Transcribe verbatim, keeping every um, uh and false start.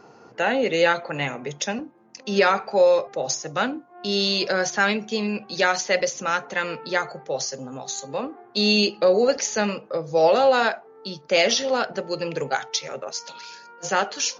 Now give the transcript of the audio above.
Da, jer je jako neobičan i jako poseban i uh, samim tim ja sebe smatram jako posebnom osobom i uh, uvek sam volela i težila da budem drugačija od ostalih. Zato što